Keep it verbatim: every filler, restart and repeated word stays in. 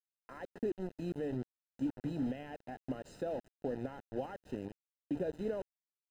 I couldn't even be, be mad at myself for not watching because, you know,